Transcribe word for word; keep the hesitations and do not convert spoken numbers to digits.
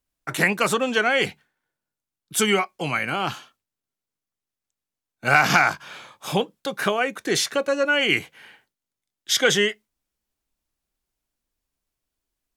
喧嘩するんじゃない。次はお前な。ああ、ほんと可愛くて仕方がない。しかし